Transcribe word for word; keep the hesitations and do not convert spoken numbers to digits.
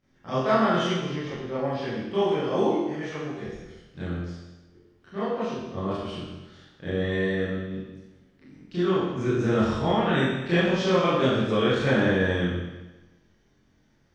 אותם האנשים חושבים שהפתרון שלי טוב וראוי, הם ישלמו כסף. אמת. מאוד פשוט. ממש פשוט. כאילו, זה נכון, אני כן חושב אבל גם שצריך...